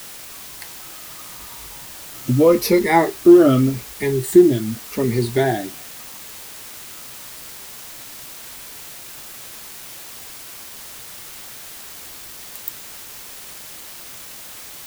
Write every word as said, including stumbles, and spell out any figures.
The boy took out Urim and Thummim from his bag.